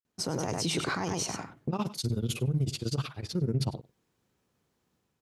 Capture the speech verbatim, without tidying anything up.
算再继续看一下。那只能说你其实还是能找。